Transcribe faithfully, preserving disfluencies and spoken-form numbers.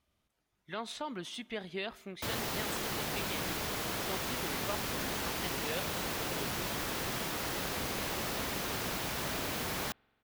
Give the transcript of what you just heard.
L'ensemble supérieur fonctionne via un système mécanique, tandis que les portes inférieures sont robustes.